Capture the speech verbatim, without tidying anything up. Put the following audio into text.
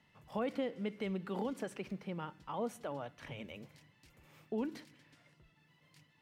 Heute mit dem grundsätzlichen Thema Ausdauertraining. Und